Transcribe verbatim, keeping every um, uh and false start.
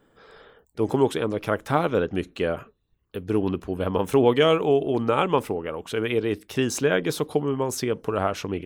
De kommer också ändra karaktär väldigt mycket beroende på vem man frågar och, och när man frågar också. Är det ett krisläge så kommer man se på det här som